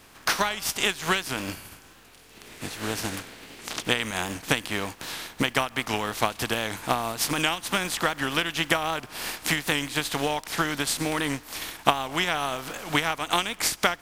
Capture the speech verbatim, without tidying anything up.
Christ is risen. Is risen. Amen. Thank you. May God be glorified today. Uh, some announcements. Grab your liturgy guide. A few things just to walk through this morning. Uh, we have we have an unexpected